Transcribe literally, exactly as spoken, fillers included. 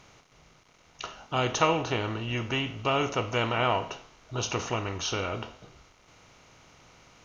"I told him you beat both of them out," Mister Fleming said.